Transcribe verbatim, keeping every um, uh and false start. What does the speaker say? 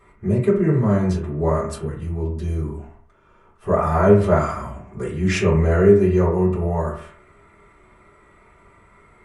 Make up your minds at once what you will do, for I vow that you shall marry the Yellow Dwarf.